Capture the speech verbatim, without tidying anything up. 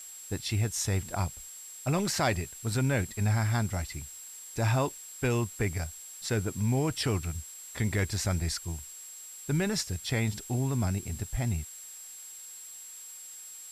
that she had saved up. Alongside it was a note in her handwriting to help build bigger so that more children can go to Sunday school. The minister changed all the money into pennies.